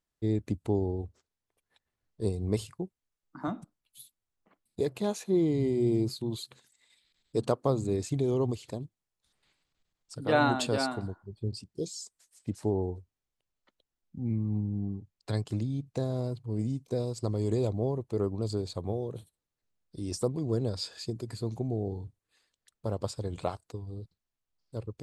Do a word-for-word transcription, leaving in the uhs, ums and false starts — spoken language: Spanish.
eh, tipo en México, Ajá. ya que hace sus etapas de cine de oro mexicano, sacaron Ya, muchas ya. como cancioncitas, tipo mm, tranquilitas, moviditas, la mayoría de amor, pero algunas de desamor, y están muy buenas, siento que son como para pasar el rato, de repente.